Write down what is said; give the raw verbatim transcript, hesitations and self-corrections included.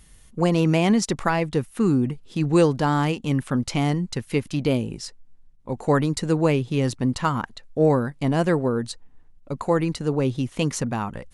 When a man is deprived of food, he will die in from ten to fifty days, according to the way he has been taught, or, in other words, according to the way he thinks about it.